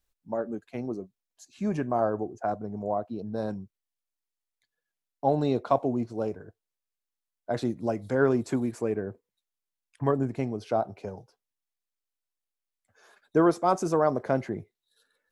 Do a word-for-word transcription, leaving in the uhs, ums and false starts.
Martin Luther King was a huge admirer of what was happening in Milwaukee. And then only a couple weeks later, actually like barely two weeks later, Martin Luther King was shot and killed. There were responses around the country